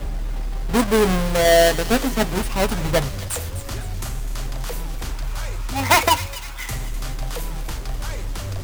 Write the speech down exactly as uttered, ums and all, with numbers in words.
بيبي البطاطس هتعيش حياتك بجد.